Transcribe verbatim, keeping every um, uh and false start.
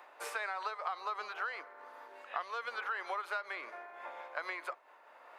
Saying I live, I'm living the dream. I'm living the dream. What does that mean? That means